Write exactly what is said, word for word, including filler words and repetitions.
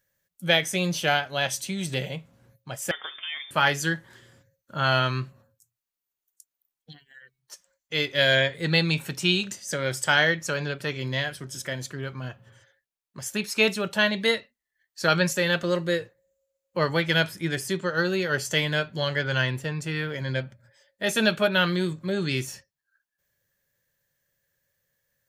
vaccine shot last Tuesday. My second Pfizer. Um, it uh, it made me fatigued, so I was tired. So I ended up taking naps, which just kind of screwed up my my sleep schedule a tiny bit. So I've been staying up a little bit, or waking up either super early or staying up longer than I intend to, and end up I just end up putting on mov movies.